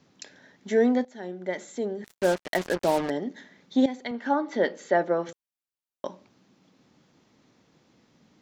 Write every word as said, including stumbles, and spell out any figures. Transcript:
During the time that Singh served as a doorman, he has encountered several people.